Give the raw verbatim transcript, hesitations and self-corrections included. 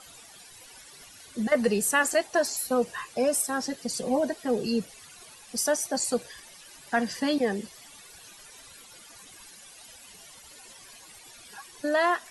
بدري الساعة ستة الصبح. ايه الساعة ستة الصبح؟ هو ده التوقيت، الساعة ستة الصبح حرفيا. لا